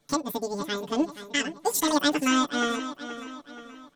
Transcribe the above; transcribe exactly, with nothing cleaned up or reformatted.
Kenntnisse, die wir hier teilen können. Aber ich stelle jetzt einfach mal äh,